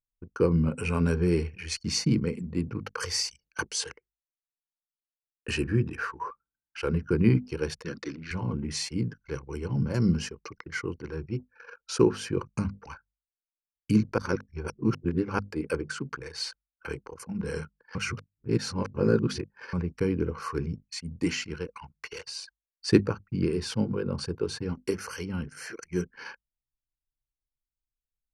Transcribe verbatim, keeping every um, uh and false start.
comme j'en avais jusqu'ici, mais des doutes précis, absolus. J'ai vu des fous. J'en ai connu qui restaient intelligents, lucides, clairvoyants même sur toutes les choses de la vie, sauf sur un point. Il parleva de déhydrater avec souplesse, avec profondeur, et sans adoucer dans l'écueil de leur folie s'y déchirait en pièces, s'éparpillait et sombrait dans cet océan effrayant et furieux